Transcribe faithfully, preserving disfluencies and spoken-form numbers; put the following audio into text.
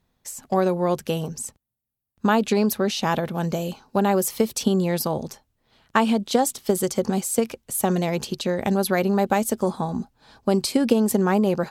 or the World Games. My dreams were shattered one day when I was fifteen years old. I had just visited my sick seminary teacher and was riding my bicycle home when two gangs in my neighborhood